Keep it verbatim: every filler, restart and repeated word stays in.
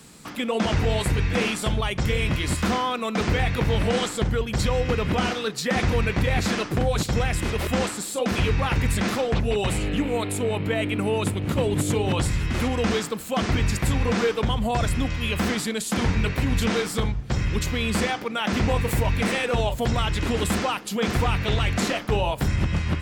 On my balls for days, I'm like Genghis Khan on the back of a horse, or Billy Joel with a bottle of Jack on the dash of the Porsche, blast with the force of Soviet rockets and Cold Wars. You on tour bagging whores with cold sores. Do the wisdom, fuck bitches to the rhythm. I'm hard as nuclear fission, a student of pugilism, which means apple knock your motherfucking head off. I'm logical as Spock, drink vodka like Chekhov.